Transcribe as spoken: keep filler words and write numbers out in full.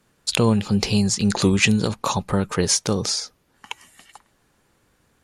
Stone contains inclusions of copper crystals.